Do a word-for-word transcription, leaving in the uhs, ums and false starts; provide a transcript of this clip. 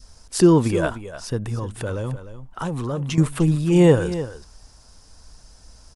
"Sylvia," said the old fellow, "I've loved you for years.